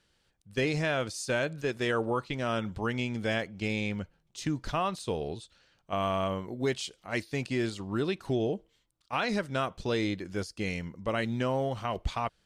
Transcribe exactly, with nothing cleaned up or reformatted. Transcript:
They have said that they are working on bringing that game to consoles, uh, which I think is really cool. I have not played this game, but I know how popular